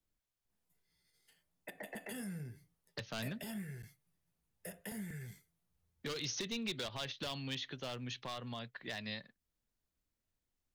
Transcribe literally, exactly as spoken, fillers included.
Efendim? Yo, istediğin gibi haşlanmış, kızarmış parmak yani